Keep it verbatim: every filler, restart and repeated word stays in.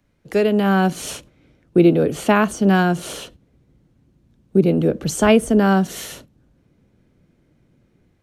good enough. We didn't do it fast enough. We didn't do it precise enough.